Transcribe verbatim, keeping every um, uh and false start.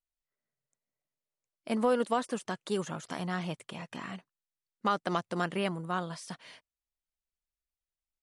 En voinut vastustaa kiusausta enää hetkeäkään. Malttamattoman riemun vallassa